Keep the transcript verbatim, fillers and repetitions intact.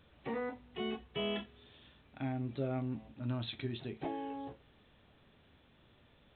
and um, a nice acoustic.